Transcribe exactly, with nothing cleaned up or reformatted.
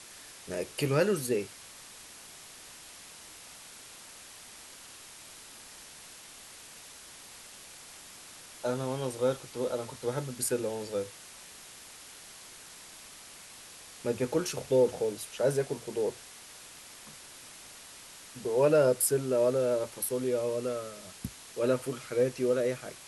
ناكلها له ازاي؟ انا وانا صغير كنت ب... انا كنت بحب البسله وانا صغير. ما بياكلش خضار خالص، مش عايز ياكل خضار. ولا بسله ولا فاصوليا ولا ولا فول حراتي ولا اي حاجه.